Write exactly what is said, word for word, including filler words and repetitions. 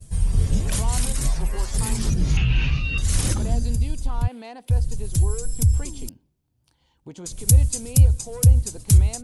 promised before time, but has in due time manifested his word through preaching, which was committed to me according to the commandment